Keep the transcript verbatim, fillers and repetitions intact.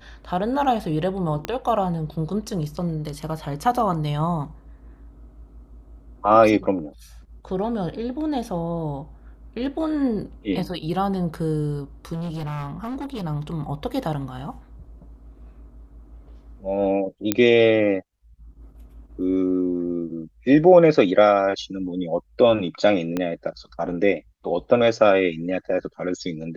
다른 나라에서 일해보면 어떨까라는 궁금증이 있었는데 제가 잘 찾아왔네요. 아, 예, 혹시 그럼요. 그러면 일본에서 예. 일본에서 일하는 그 분위기랑 한국이랑 좀 어떻게 다른가요? 어, 이게, 그, 일본에서 일하시는 분이 어떤 입장에 있느냐에 따라서 다른데, 또 어떤 회사에 있느냐에 따라서 다를 수 있는데,